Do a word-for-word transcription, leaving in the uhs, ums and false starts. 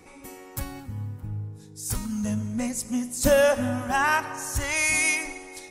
Something makes me turn around and see